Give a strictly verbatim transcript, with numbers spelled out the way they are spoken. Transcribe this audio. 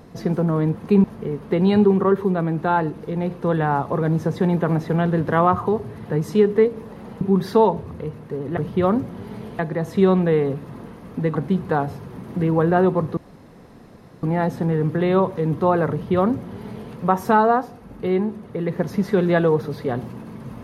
ciento noventa, eh, teniendo un rol fundamental en esto la Organización Internacional del Trabajo, treinta y siete, impulsó este, la región, la creación de, de cartitas de igualdad de oportunidades en el empleo en toda la región, basadas en el ejercicio del diálogo social.